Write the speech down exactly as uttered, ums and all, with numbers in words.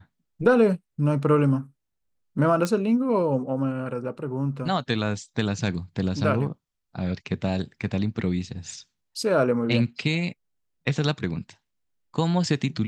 Dale, no hay problema. ¿Me mandas el link o, o me harás la pregunta? No, te las, te las hago, te las Dale. hago. A ver qué tal, qué tal improvisas. Sí, dale, muy bien. ¿En qué? Esta es la pregunta. ¿Cómo se titula